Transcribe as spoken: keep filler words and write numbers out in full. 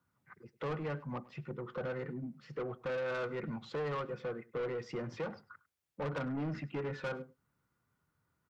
historia, como si que te gustara ver, si te gusta ver museos, ya sea de historia, de ciencias, o también si quieres algo